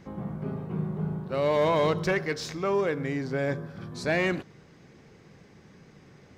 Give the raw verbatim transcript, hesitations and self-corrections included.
So take it slow and easy. Same